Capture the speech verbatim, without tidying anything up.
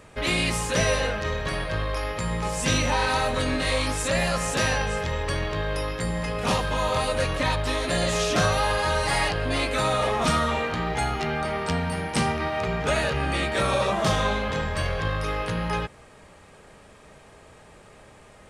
He said, see how the mainsail sets. Call for the captain ashore. Let me go home. Let me go home.